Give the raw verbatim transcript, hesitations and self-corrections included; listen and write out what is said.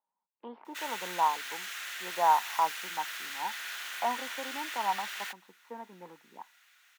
Il titolo dell'album, spiega Hazzy Martino, è un riferimento alla nostra concezione di melodia.